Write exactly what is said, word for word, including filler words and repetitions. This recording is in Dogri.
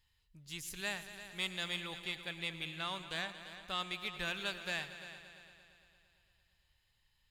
जिसलै में नमें लोकें कन्नै मिलना होंदा ऐ तां मिगी डर लगदा ऐ।